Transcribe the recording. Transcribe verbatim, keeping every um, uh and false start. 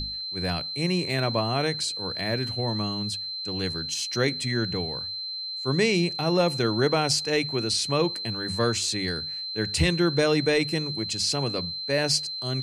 without any antibiotics or added hormones, delivered straight to your door. For me, I love their ribeye steak with a smoke and reverse sear, their tender belly bacon, which is some of the best uncooked